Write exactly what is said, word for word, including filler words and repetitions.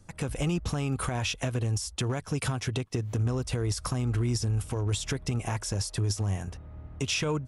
Lack of any plane crash evidence directly contradicted the military's claimed reason for restricting access to his land. It showed